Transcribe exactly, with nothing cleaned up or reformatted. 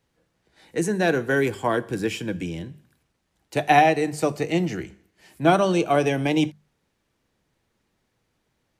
Isn't that a very hard position to be in? To add insult to injury, not only are there many